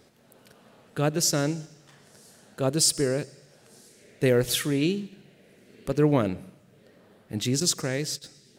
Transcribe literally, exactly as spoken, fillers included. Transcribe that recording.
God the Son, God the Spirit, they are three, but they're one. And Jesus Christ